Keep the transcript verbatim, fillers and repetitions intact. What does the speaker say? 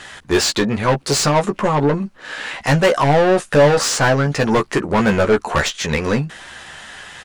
This didn't help to solve the problem, and they all fell silent and looked at one another questioningly.